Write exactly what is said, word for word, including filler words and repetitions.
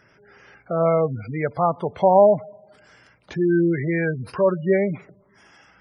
of the Apostle Paul to his protege,